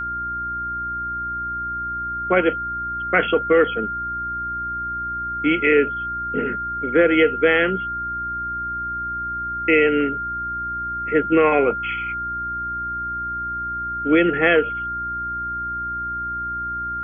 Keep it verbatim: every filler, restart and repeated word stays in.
quite a special person. He is very advanced in his knowledge. Wynn has